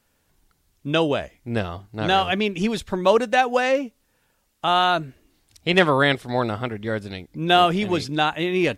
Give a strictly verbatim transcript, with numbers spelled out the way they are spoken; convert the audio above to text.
No way. No, not No, really. I mean, he was promoted that way. Um, he never ran for more than one hundred yards in a No, he in was a, not. And he had